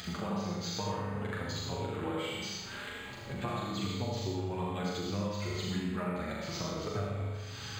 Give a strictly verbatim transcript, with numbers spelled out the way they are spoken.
and quite an inspiring when it comes to public relations. In fact, it was responsible for one of the most disastrous rebranding exercises ever.